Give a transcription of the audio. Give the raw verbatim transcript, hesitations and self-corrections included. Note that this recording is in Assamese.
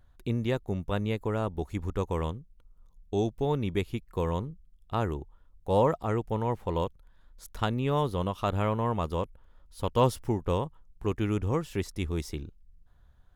ইণ্ডিয়া কোম্পানীয়ে কৰা বশীভূতকৰণ, ঔপনিৱেশিককৰণ আৰু কৰ আৰোপণৰ ফলত স্থানীয় জনসাধাৰণৰ মাজত স্বতঃস্ফূৰ্ত প্ৰতিৰোধৰ সৃষ্টি হৈছিল।